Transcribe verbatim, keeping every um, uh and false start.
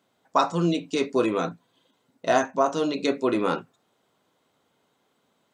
পাথর নিক্ষেপ পরিমাণ এক পাথর নিক্ষেপ পরিমাণ